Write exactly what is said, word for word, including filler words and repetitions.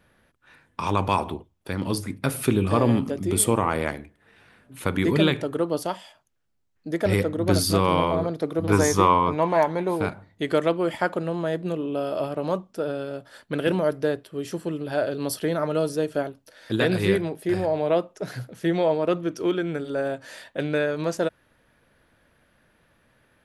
على بعضه، فاهم قصدي؟ قفل آه، الهرم ده دي بسرعة يعني. دي فبيقول كانت لك تجربة صح. دي هي كانت تجربة، انا سمعت ان هم عملوا بالظبط تجربة زي دي، ان بالظبط. هم ف يعملوا يجربوا يحاكوا ان هم يبنوا الاهرامات آه، من غير معدات، ويشوفوا اله- المصريين عملوها ازاي فعلا. لا لان في هي م- في مؤامرات في مؤامرات بتقول ان ال... ان مثلا